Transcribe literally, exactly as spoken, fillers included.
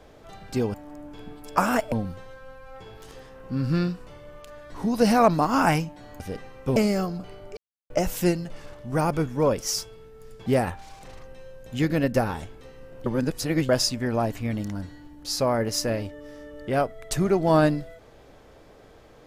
Deal with. I am. Mm-hmm. Who the hell am I? With it. Boom. I am effing Robert Royce. Yeah. You're gonna die. We're in the rest of your life here in England. Sorry to say. Yep. Two to one.